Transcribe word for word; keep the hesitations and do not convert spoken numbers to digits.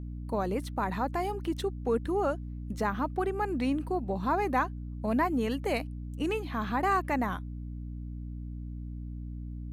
College ᱯᱟᱲᱦᱟᱣ ᱛᱟᱭᱚᱢ ᱠᱤᱪᱷᱩ ᱯᱟᱹᱴᱷᱩᱣᱟᱹ ᱡᱟᱦᱟᱸ ᱯᱚᱨᱤᱢᱟᱱ ᱨᱤᱱ ᱠᱚ ᱵᱚᱦᱟᱣ ᱮᱫᱟ ᱚᱱᱟ ᱧᱮᱞᱛᱮ ᱤᱧᱤᱧ ᱦᱟᱦᱟᱲᱟ ᱟᱠᱟᱱᱟ ᱾